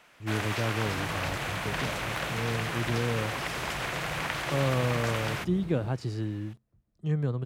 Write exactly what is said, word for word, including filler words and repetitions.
我觉得架构我们把它团队掉，因为我觉得，呃，第一个它其实因为没有那么